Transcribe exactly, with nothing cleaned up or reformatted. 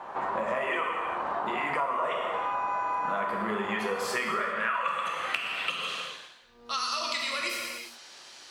Hey, you. You got a light? I could really use a cig right now. uh, I'll give you anything.